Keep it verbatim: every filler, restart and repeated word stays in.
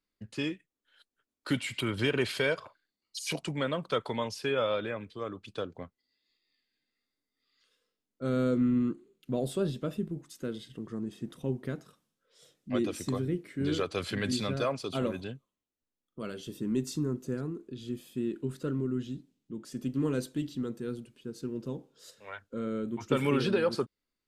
activité que tu te verrais faire, surtout que maintenant que tu as commencé à aller un peu à l'hôpital, quoi. Euh, Bah en soi, j'ai pas fait beaucoup de stages, donc j'en ai fait trois ou quatre. Ouais, Mais t'as fait c'est quoi? vrai Déjà, que t'as fait médecine déjà, interne, ça tu m'avais dit? alors, voilà, j'ai fait médecine interne, j'ai fait ophtalmologie, donc c'est techniquement l'aspect qui m'intéresse depuis assez longtemps. Ouais. Euh, donc je te ferai Ophtalmologie, d'ailleurs, euh, ça.